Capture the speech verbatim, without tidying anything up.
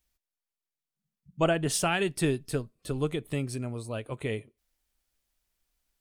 But I decided to to to look at things, and it was like, okay,